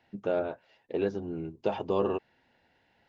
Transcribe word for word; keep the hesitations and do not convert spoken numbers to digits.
أنت لازم تحضر